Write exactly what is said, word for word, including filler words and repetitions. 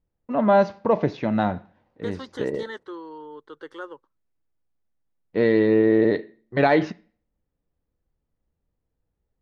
uno más profesional. ¿Qué switches Este, tiene tu, tu teclado? eh, mira, ahí sí